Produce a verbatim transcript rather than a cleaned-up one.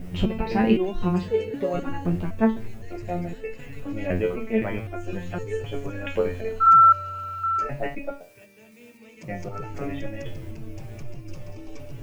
suele pasar y luego jamás te, te vuelvan a contactar. Totalmente. Pues mira, yo creo que el mayor parte de los cambios no se puede dar por ejemplo. Hay que pasar en todas las profesiones.